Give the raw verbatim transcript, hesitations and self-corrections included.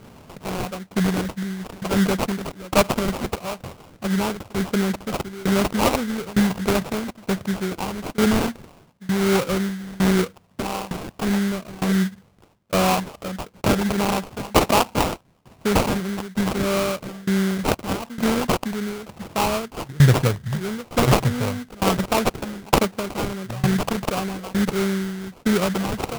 Aber dann für die Leute, die sich dran setzen, das überrascht natürlich auch. Also genau, das ist dann das für das Marvel Überraschung, dass diese arme Filme, wo irgendwie da in ähm, da bei dem Sinne Spaß für dann irgendwie diese ähm Marvel, die du nicht bezahlt. Die Investitionen. Die Investitionen, genau, das heißt, das halt dann und dann tut da mal irgendwie viel Meister.